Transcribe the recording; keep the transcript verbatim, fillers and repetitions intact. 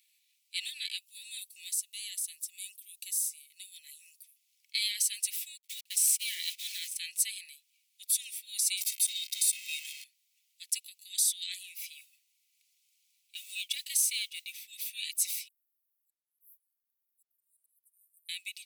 Eno na ebuoma akumase be ya santimen kro kese ne wona hinku. E ya santifo kese a e wona santehene. Otumfo se tutu otoso mienu no. Ote kokoso ahemfi ho. E wo edwa kese adwadefo free atifi. Abidi